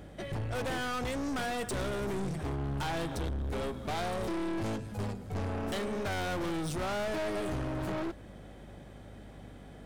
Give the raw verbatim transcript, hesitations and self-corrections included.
Down in my tummy I took a bite, and I was right.